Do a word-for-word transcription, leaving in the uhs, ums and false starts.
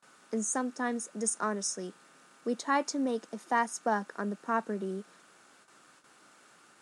and sometimes dishonestly. We tried to make a fast buck on the property